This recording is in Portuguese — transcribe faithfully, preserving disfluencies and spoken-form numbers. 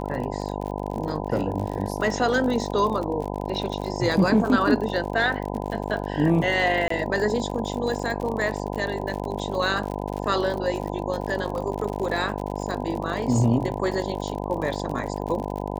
para isso. Não tem. Mas falando em estômago, deixa eu te dizer, agora está na hora do jantar, é, mas a gente continua essa conversa, quero ainda continuar falando aí de Guantánamo, eu vou procurar saber mais uhum. e depois a gente conversa mais, tá bom?